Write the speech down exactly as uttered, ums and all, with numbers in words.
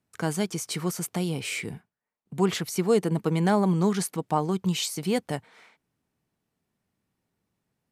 сказать, из чего состоящую. Больше всего это напоминало множество полотнищ света,